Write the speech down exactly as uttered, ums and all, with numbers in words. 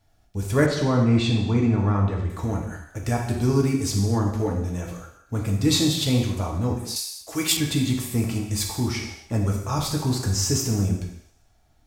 With threats to our nation waiting around every corner, adaptability is more important than ever. When conditions change without notice, quick strategic thinking is crucial, and with obstacles consistently